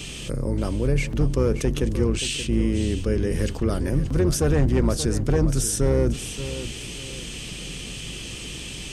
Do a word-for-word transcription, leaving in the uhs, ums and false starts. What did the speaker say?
Ogna Mureș, după Take Care Girl și Băile Herculane. Vrem să reînviem acest brand, să